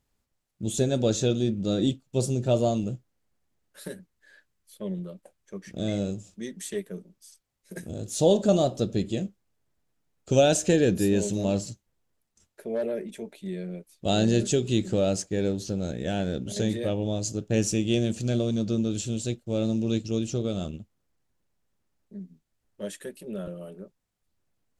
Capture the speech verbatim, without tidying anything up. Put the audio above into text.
Bu sene başarılıydı da ilk kupasını kazandı. Sonunda. Çok şükür. Evet. Büyük bir şey kazandınız. Evet. Sol kanatta peki? Kvaratskhelia diyesin Solda. varsa. Kvara çok iyi, evet. Bence Ee, çok iyi Kvaratskhelia bu sene. Yani bu seneki bence performansı da P S G'nin final oynadığında düşünürsek Kvara'nın buradaki rolü çok önemli. Hı. Başka kimler vardı?